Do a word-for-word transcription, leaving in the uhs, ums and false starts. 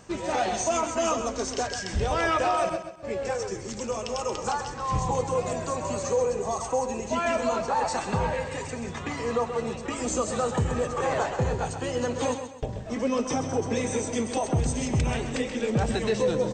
Yeah, you see him freeze like a statue. Yeah, I'm down. Been gassed him, even though I know I don't have to. Four dogging donkeys rolling, hearts folding, they keep giving on bad chat. Now they text him, he's beating up and he's beating shots, he does putting it bareback, bareback, spitting them close. Even on tap, put blazing skin pop, we're sleeping, I ain't taking them. That's the distance.